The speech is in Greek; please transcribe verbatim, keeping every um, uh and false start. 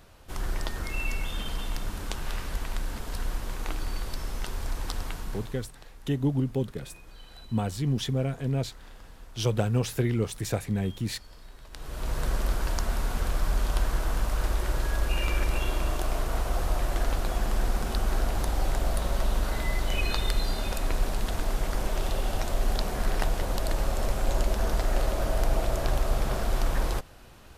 Podcast και Google Podcast. Μαζί μου σήμερα ένας ζωντανός θρύλος της αθηναϊκής